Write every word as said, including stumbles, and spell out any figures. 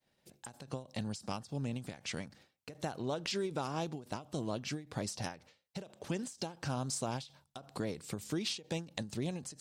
Ethical and responsible manufacturing. Get that luxury vibe without the luxury price tag. Hit up quince.com slash upgrade for free shipping and three sixty-five